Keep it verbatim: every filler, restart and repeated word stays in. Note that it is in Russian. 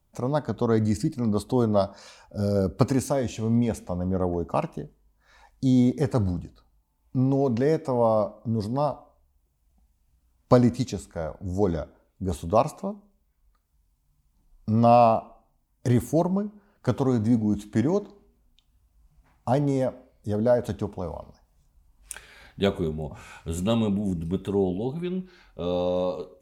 Страна, которая действительно достойна э, потрясающего места на мировой карте. И это будет. Но для этого нужна политическая воля государства на реформы, которые двигают вперед, а не являются теплой ванной. Дякуємо. З нами був Дмитро Логвін.